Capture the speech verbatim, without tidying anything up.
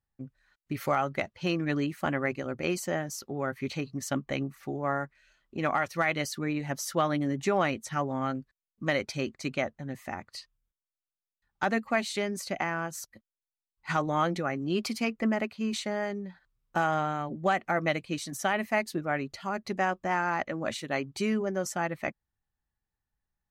before I'll get pain relief on a regular basis, or if you're taking something for, you know, arthritis where you have swelling in the joints, how long might it take to get an effect? Other questions to ask: how long do I need to take the medication? Uh, what are medication side effects? We've already talked about that. And what should I do when those side effects